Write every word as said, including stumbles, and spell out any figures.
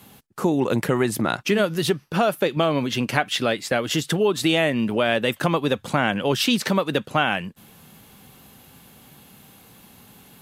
cool and charisma. Do you know, there's a perfect moment which encapsulates that, which is towards the end where they've come up with a plan, or she's come up with a plan.